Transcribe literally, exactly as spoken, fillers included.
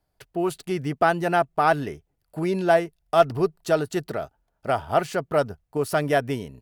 पोस्टकी दीपाञ्जना पालले क्विइनलाई 'अद्भुत चलचित्र' र 'हर्षप्रद'को संज्ञा दिइन्।